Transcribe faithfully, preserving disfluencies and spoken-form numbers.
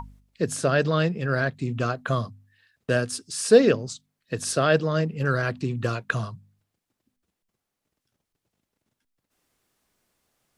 at sideline interactive dot com. That's sales at sideline interactive dot com.